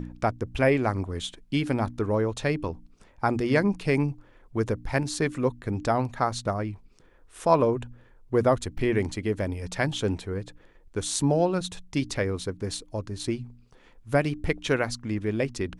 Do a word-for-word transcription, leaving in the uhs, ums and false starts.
that the play languished even at the royal table, and the young king, with a pensive look and downcast eye, followed, without appearing to give any attention to it, the smallest details of this odyssey, very picturesquely related